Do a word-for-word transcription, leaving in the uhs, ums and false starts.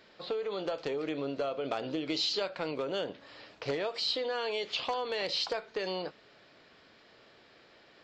소요리 문답, 대요리 문답을 만들기 시작한 거는 개혁신앙이 처음에 시작된